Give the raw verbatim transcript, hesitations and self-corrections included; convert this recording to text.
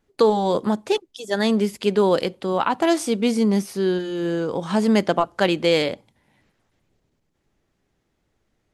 と、まあ、転機じゃないんですけど、えっと、新しいビジネスを始めたばっかりで、